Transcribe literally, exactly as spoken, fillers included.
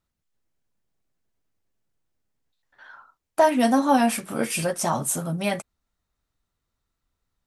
但元代花园食不是指的饺子和面